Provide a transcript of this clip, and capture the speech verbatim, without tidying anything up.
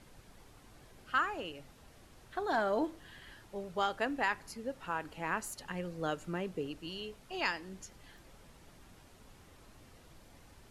Hi. Hello. Welcome back to the podcast. I love my baby. And